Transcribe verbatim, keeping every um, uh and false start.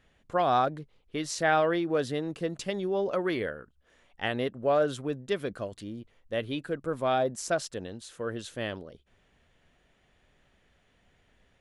Prague, his salary was in continual arrear, and it was with difficulty that he could provide sustenance for his family.